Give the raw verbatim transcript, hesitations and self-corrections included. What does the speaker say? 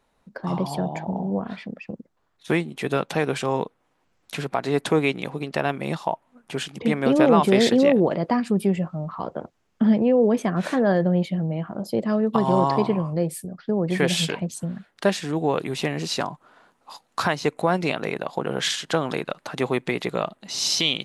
可爱的小宠物哦，啊什么什么的。所以你觉得他有的时候就是把这些推给你，会给你带来美好，就是你并对，因为没有在浪我觉得，因为费时间。我的大数据是很好的，因为我想要看到的东西是很美好的，所以他就会给我推这哦，种类似的，所以我就觉得很确实。开心啊。但是如果有些人是想看一些观点类的或者是时政类的，他就会被这个吸引